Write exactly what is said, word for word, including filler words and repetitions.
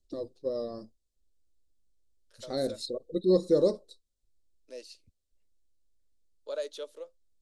طب آه، مش عارف خمسة. الصراحة، بتقول اختيارات. ماشي. ورقة شفرة،